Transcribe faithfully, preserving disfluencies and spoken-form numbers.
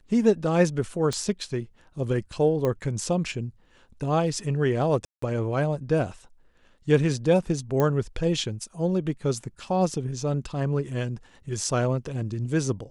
He that dies before sixty of a cold or consumption dies in reality by a violent death, yet his death is borne with patience only because the cause of his untimely end is silent and invisible.